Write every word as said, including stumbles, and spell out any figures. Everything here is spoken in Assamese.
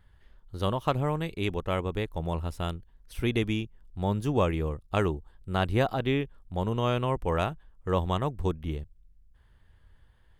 জনসাধাৰণে এই বঁটাৰ বাবে কমল হাসান, শ্ৰীদেৱী, মঞ্জু ৱাৰিয়ৰ আৰু নাধিয়া আদিৰ মনোনয়নৰ পৰা ৰহমানক ভোট দিয়ে।